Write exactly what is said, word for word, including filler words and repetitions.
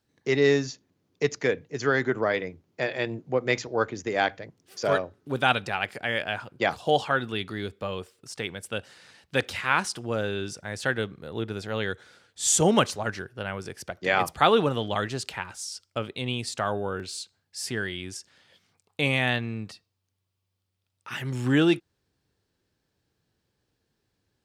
it is, it's good. It's very good writing. And, and what makes it work is the acting. So For, without a doubt, I, I, I yeah. wholeheartedly agree with both statements. The, the cast was, I started to allude to this earlier, so much larger than I was expecting. Yeah. It's probably one of the largest casts of any Star Wars series. And I'm really